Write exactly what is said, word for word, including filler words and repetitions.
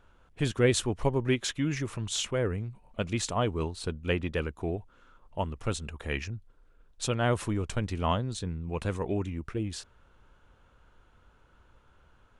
"His Grace will probably excuse you from swearing, at least I will," said Lady Delacour, on the present occasion. "So now for your twenty lines, in whatever order you please."